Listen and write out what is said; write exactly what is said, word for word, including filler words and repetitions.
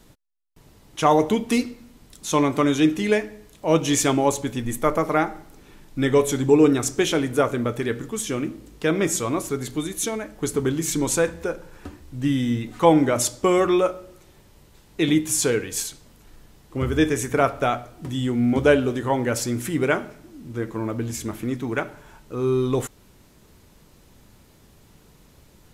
Ciao a tutti, sono Antonio Gentile, oggi siamo ospiti di Statatrà, negozio di Bologna specializzato in batterie e percussioni, che ha messo a nostra disposizione questo bellissimo set di Congas Pearl Elite Series. Come vedete si tratta di un modello di congas in fibra, con una bellissima finitura. Lo